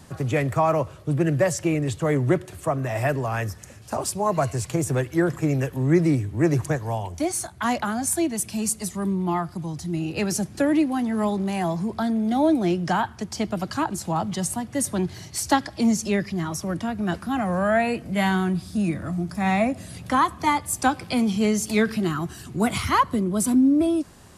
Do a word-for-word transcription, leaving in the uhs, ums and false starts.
Jen Caudle, who's been investigating this story, ripped from the headlines. Tell us more about this case of an ear cleaning that really, really went wrong. This, I honestly, this case is remarkable to me. It was a thirty-one-year-old male who unknowingly got the tip of a cotton swab, just like this one, stuck in his ear canal. So we're talking about kind of right down here, okay? Got that stuck in his ear canal. What happened was a major